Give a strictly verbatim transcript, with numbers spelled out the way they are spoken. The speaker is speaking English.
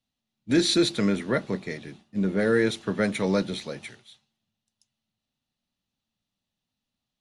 This system is replicated in the various provincial legislatures.